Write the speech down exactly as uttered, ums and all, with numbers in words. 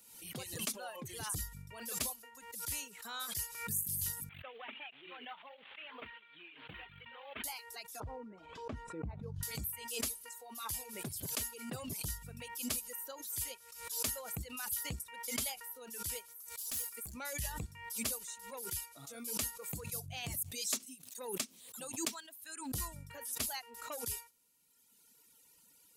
What the blood clot? Wanna rumble with the beat, huh? Throw a hex on the whole family. Dressed in all black like the omen. Have your friends singing, this is for my homies. And you know me for making niggas so sick. Lost in my six with the Lex on the wrist. If it's murder, you know she wrote it. German Ruger for your ass, bitch, deep throated. Know you wanna feel the rule, cause it's platinum coated.